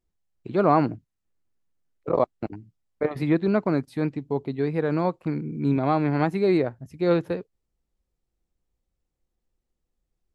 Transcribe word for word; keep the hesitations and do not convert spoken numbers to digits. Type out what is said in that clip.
Y yo lo amo, yo lo amo. Pero si yo tengo una conexión, tipo que yo dijera, no, que mi mamá, mi mamá sigue viva, así que usted,